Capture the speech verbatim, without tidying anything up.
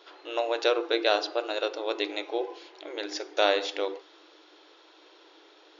नौ हज़ार रुपये के आसपास नजर आता हुआ देखने को मिल सकता है स्टॉक।